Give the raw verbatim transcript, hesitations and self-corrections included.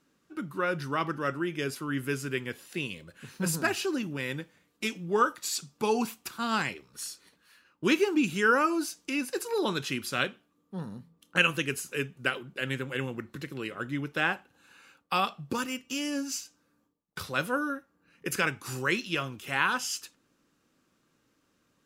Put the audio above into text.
begrudge Robert Rodriguez for revisiting a theme, especially when it works both times. We Can Be Heroes is it's a little on the cheap side. Mm. I don't think it's it, that anything anyone would particularly argue with that. Uh, but it is clever. It's got a great young cast.